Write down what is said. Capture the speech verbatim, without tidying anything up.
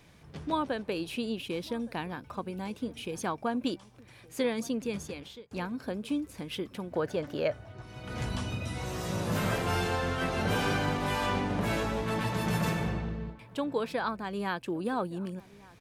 墨尔本北区一学生感染 COVID 十九， 学校关闭。私人信件显示，杨恒军曾是中国间谍。中国是澳大利亚主要移民。